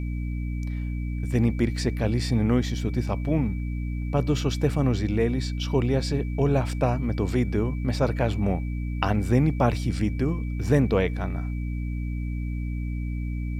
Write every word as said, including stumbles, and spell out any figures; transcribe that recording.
Δεν υπήρξε καλή συνεννόηση στο τι θα πούν. Πάντως ο Στέφανος Ζηλέλης σχολίασε όλα αυτά με το βίντεο με σαρκασμό. Αν δεν υπάρχει βίντεο, δεν το έκανα.